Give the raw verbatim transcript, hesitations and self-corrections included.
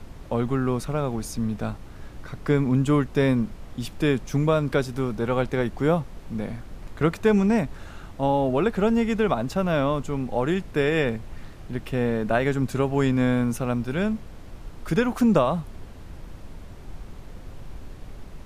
얼굴로 살아가고 있습니다. 가끔 운 좋을 땐 이십 대 중반까지도 내려갈 때가 있고요. 네, 그렇기 때문에 어, 원래 그런 얘기들 많잖아요. 좀 어릴 때 이렇게 나이가 좀 들어 보이는 사람들은 그대로 큰다.